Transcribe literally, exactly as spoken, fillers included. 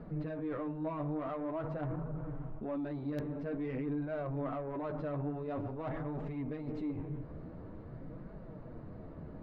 يتبع الله عورته، ومن يتبع الله عورته يفضحه في بيته.